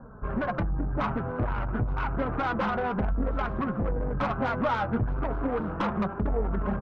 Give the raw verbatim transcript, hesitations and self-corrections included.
Yeah, fucking stop. I feel found out of that. Like Bruce Wayne, got that rising. So forty, that's my story.